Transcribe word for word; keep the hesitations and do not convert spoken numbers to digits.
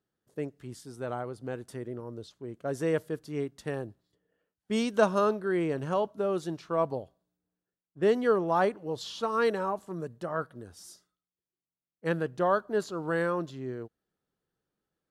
think pieces that I was meditating on this week. Isaiah fifty-eight ten. Feed the hungry and help those in trouble. Then your light will shine out from the darkness, and the darkness around you